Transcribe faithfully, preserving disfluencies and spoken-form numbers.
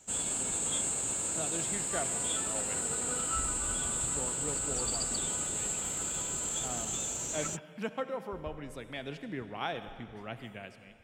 No, there's huge crab pots. Oh, wait. Explore, real explore bar. Um, and Nardo for a moment, he's like, man, there's going to be a riot if people recognize me.